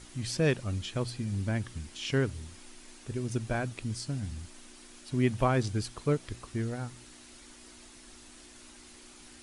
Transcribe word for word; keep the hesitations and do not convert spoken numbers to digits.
You said on Chelsea Embankment, surely, that it was a bad concern, so we advised this clerk to clear out.